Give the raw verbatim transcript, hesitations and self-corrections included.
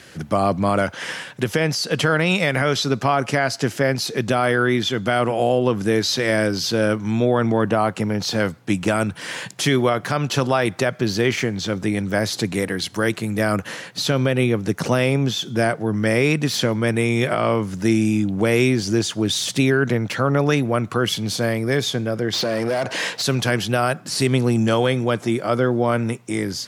Bob Motta, defense attorney and host of the podcast Defense Diaries, about all of this as uh, more and more documents have begun to uh, come to light, depositions of the investigators breaking down so many of the claims that were made, so many of the ways this was steered internally, one person saying this, another saying that, sometimes not seemingly knowing what the other one is